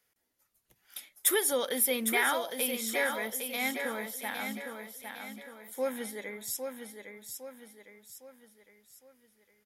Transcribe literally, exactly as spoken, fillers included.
Twizel is a now a service and tourist town for visitors.